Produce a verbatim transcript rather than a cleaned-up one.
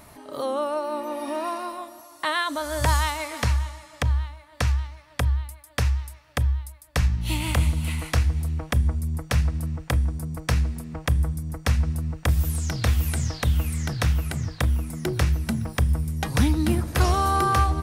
Oh, I'm alive. Yeah. When you